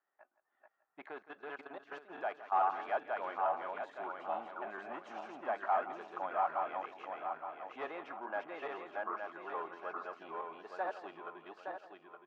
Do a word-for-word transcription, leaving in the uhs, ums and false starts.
Because there's an interesting dichotomy going on in these fourteen, and there's an interesting dichotomy that's going on in eighteen. Yet Andrew Brunette, Shayla's Vendor, Code, Letters, essentially do the essentially do the